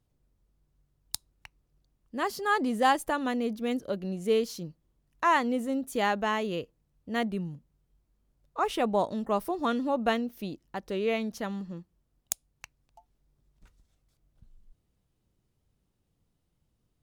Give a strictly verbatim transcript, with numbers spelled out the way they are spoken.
National Disaster Management Organisation a ne dzintiabaa yɛ N A D M U, ɔhwɛ bɔ nkorɔfo hɔn ho ban fi atoyerɛnkyɛm ho.